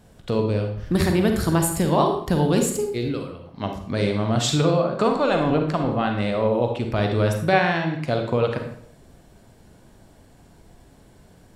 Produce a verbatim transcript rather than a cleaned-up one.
אוקטובר. מכנים את חמאס טרור? טרוריסטים? לא, לא. ממש לא. קודם כל הם אומרים כמובן, או Occupied West Bank, על כל הכ...